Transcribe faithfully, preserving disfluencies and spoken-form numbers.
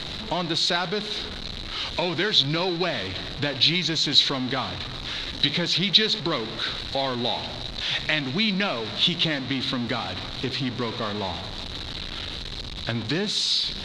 on the Sabbath, oh, there's no way that Jesus is from God, because he just broke our law. And we know he can't be from God if he broke our law. And this